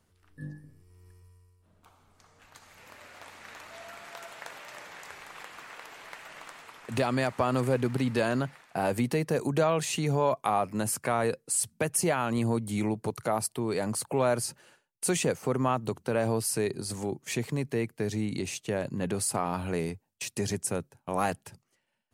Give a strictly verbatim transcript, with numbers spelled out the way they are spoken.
Dámy a pánové, dobrý den. Vítejte u dalšího a dneska speciálního dílu podcastu Young Schoolers, což je formát, do kterého si zvu všechny ty, kteří ještě nedosáhli čtyřicet let.